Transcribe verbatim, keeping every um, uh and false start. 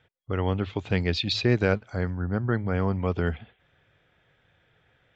What a wonderful thing. As you say that, I'm remembering my own mother.